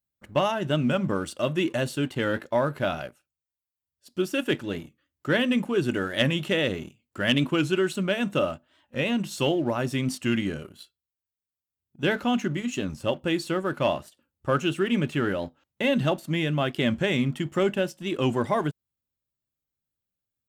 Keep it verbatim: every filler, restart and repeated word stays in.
by the members of the Esoteric Archive. Specifically, Grand Inquisitor N E K, Grand Inquisitor Samantha, and Soul Rising Studios. Their contributions help pay server costs, purchase reading material, and helps me in my campaign to protest the overharvest